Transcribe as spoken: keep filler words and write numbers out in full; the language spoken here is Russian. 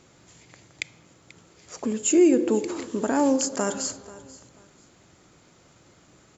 включи ютуб бравл старс